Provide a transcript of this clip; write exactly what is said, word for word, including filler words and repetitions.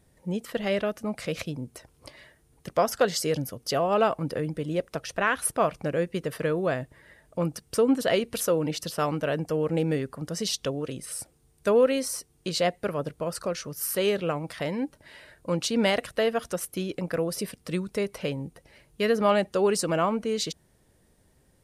nicht verheiratet und kein Kind. Der Pascal ist sehr ein sozialer und auch ein beliebter Gesprächspartner, auch bei den Frauen. Und besonders eine Person ist der Sandra ein Dorn mögt, und das ist Doris. Doris ist jemand, den der Pascal schon sehr lange kennt. Und sie merkt einfach, dass die eine grosse Vertrautheit haben. Jedes Mal, wenn Doris umeinander ist,